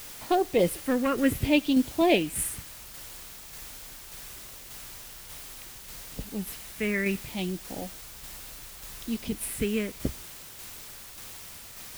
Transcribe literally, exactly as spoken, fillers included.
purpose for what was taking place. It was very painful. You could see it.